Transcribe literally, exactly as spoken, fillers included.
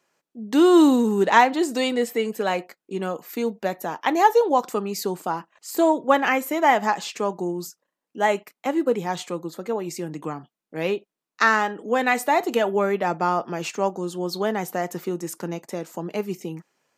Dude, I'm just doing this thing to like, you know, feel better. And it hasn't worked for me so far. So when I say that I've had struggles, like everybody has struggles. Forget what you see on the gram, right? And when I started to get worried about my struggles was when I started to feel disconnected from everything.